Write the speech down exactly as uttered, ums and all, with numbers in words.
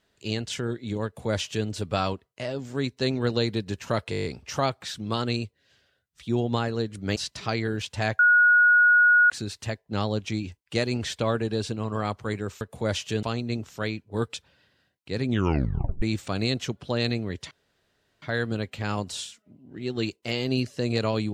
answer your questions about everything related to trucking. Trucks, money, fuel mileage, maintenance, tires, taxes, technology, getting started as an owner-operator for questions, finding freight, works, getting your financial planning, retirement accounts, really anything at all you